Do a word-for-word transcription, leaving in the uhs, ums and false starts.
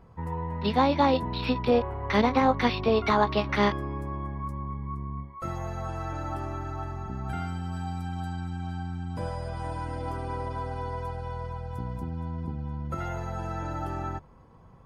利害が一致して、体を貸していたわけか。